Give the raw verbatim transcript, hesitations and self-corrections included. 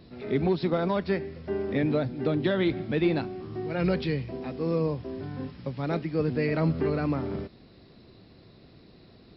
Y músico de noche, en don, don Jerry Medina. Buenas noches a todos los fanáticos de este gran programa.